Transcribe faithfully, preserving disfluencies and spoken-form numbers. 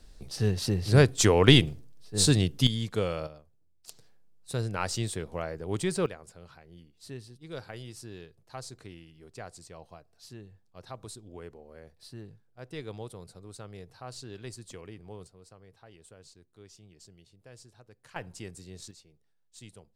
是是是，所以九令是你第一个算是拿薪水回来的。我觉得这有两层含义，是是，一个含义是它是可以有价值交换的，是啊，它不是无为不为，是啊。第二个某种程度上面，它是类似九令，某种程度上面它也算是歌星，也是明星，但是它的看见这件事情是一种